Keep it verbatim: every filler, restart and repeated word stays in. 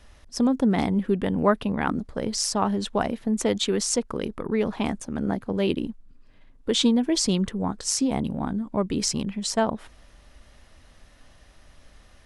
Some of the men who'd been working around the place saw his wife and said she was sickly but real handsome and like a lady, but she never seemed to want to see anyone or be seen herself.